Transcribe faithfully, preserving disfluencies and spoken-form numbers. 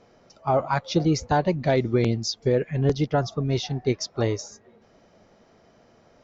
are actually static guide vanes where energy transformation takes place.